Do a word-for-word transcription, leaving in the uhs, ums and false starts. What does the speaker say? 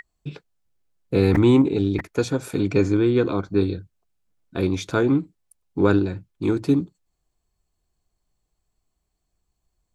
آه، مين اللي اكتشف الجاذبية الأرضية؟ أينشتاين ولا نيوتن؟